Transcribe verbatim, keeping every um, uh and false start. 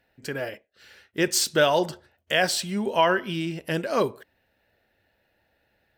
today. It's spelled S U R E and oak.